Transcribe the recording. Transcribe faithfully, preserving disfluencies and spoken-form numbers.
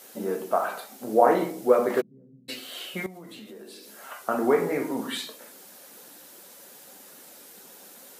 eared bat. Why? Well, because huge ears, and when they roost,